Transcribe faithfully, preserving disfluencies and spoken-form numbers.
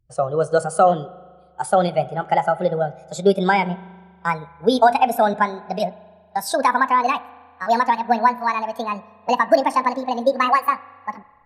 sound. It was just a sound, a sound event, you know, because that's how fully the world. So she do it in Miami, and we out of every sound on the bill, just shoot off a matter on the night. And we are matter kept going one for one and everything, and we left a good impression on the people and then big by one song. But